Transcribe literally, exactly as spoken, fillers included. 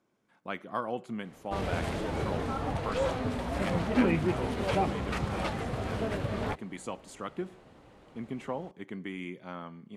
Like, our ultimate fallback is control person. It can be self-destructive in control. It can be, um, you